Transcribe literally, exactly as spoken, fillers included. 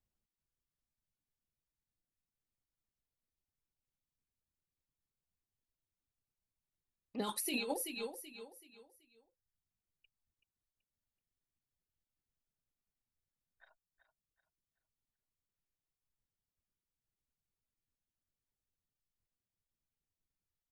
Não conseguiu, não conseguiu, não conseguiu, não conseguiu, não conseguiu.